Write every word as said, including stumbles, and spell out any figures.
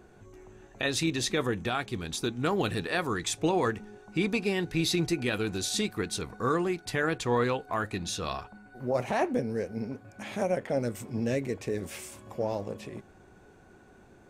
As he discovered documents that no one had ever explored, he began piecing together the secrets of early territorial Arkansas. What had been written had a kind of negative quality.